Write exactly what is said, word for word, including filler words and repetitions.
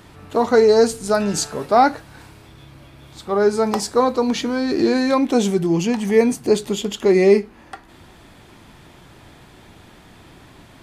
trochę jest za nisko, tak? Skoro jest za nisko, no to musimy ją też wydłużyć, więc też troszeczkę jej